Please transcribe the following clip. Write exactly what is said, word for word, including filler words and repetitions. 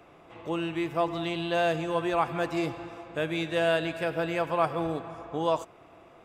قل بفضل الله وبرحمته فبذلك فليفرحوا هو